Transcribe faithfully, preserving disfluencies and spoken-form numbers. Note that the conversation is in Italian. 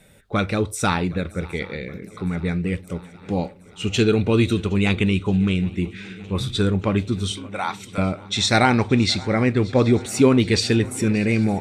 qualche outsider, perché eh, come abbiamo detto può succedere un po' di tutto, quindi anche nei commenti può succedere un po' di tutto sul draft. Ci saranno quindi sicuramente un po' di opzioni che selezioneremo